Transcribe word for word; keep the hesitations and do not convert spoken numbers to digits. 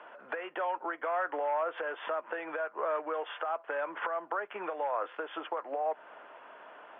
they don't regard laws as something that uh, will stop them from breaking the laws. This is what law